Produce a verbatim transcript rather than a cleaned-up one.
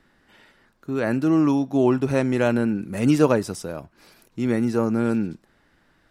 그 앤드루 루그 올드햄이라는 매니저가 있었어요. 이 매니저는